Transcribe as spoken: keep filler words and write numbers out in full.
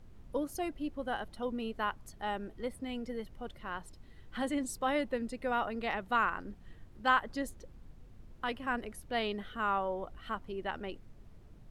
Also, people that have told me that um, listening to this podcast has inspired them to go out and get a van. That just, I can't explain how happy that make